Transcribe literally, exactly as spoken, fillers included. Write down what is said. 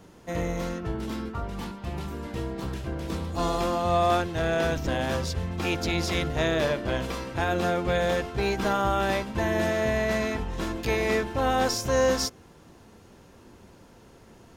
On earth as it is in heaven, hallowed be thy name. Give us this